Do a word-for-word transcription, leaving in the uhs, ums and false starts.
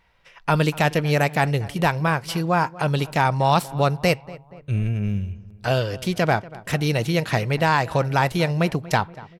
อเมริกาจะมีรายการหนึ่งที่ดังมากชื่อว่าอเมริกา Most Wanted อืมเออที่จะแบบคดีไหนที่ยังไขไม่ได้คนร้ายที่ยังไม่ถูกจับ